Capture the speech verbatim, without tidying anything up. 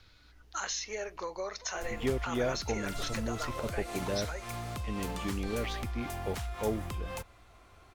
Georgia comenzó música popular en el University of Auckland.